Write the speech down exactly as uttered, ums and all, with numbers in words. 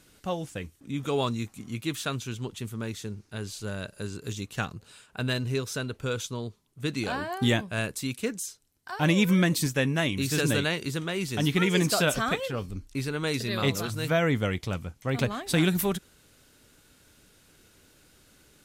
poll thing. You go on, you you give Santa as much information as uh, as as you can, and then he'll send a personal video oh. yeah. uh, to your kids. Oh. And he even mentions their names, he doesn't says he? Their name. He's amazing. And you can oh, even insert a picture of them. He's an amazing man, isn't he? It's very, very clever. Very clever. Like so that. You're looking forward to...